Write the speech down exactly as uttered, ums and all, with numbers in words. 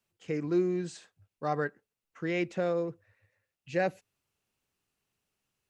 K. Luz, Robert Prieto, Jeff